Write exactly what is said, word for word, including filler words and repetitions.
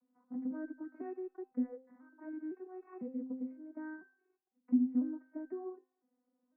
오늘 어디고 찾을 것들, 아이를 정말 잘해주고 계십니다. 김지원 목사도